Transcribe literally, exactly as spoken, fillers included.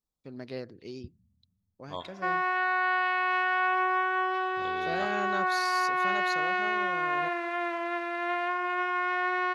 في المجال إيه، آه. وهكذا يعني. آآ لأ. فأنا بص فأنا بصراحة لأ.